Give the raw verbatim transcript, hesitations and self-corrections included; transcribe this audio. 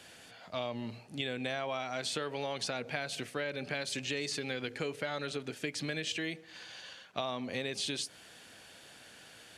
Um, you know, now I, I serve alongside Pastor Fred and Pastor Jason. They're the co-founders of the Fix Ministry. Um, and it's just,